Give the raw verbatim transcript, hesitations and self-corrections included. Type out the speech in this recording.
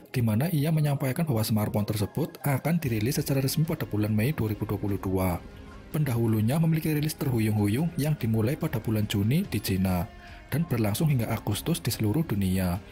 di mana ia menyampaikan bahwa smartphone tersebut akan dirilis secara resmi pada bulan Mei dua ribu dua puluh dua. Pendahulunya memiliki rilis terhuyung-huyung yang dimulai pada bulan Juni di Cina dan berlangsung hingga Agustus di seluruh dunia.